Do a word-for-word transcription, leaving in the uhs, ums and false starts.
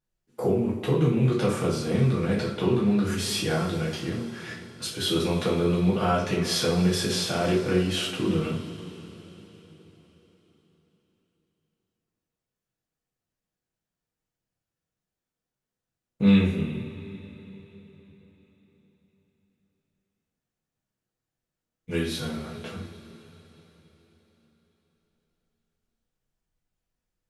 Como todo mundo está fazendo, né, tá todo mundo viciado naquilo, as pessoas não estão dando mu a atenção necessária para isso tudo, né. Uhum. Exato.